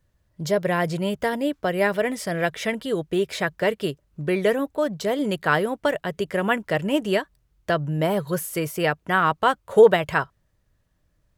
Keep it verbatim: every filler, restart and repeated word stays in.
जब राजनेता ने पर्यावरण संरक्षण की उपेक्षा करके बिल्डरों को जल निकायों पर अतिक्रमण करने दिया तब मैं गुस्से से अपना आपा खो बैठा।